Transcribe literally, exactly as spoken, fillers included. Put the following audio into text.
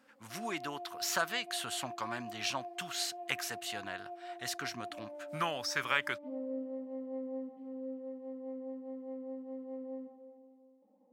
vous et d'autres savez que ce sont quand même des gens tous exceptionnels. Est-ce que je me trompe ? Non, c'est vrai que...